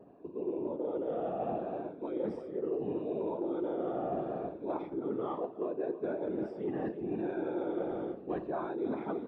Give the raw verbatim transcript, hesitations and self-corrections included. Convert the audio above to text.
أمورنا ويسر أمورنا واحلل عقدة ألسنتنا واجعل الحمد